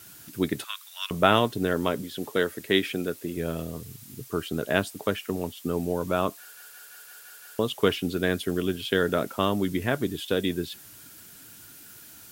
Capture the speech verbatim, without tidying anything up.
we could talk a lot about, and there might be some clarification that the uh, the person that asked the question wants to know more about. Plus questions at answering religious error dot com. We'd be happy to study this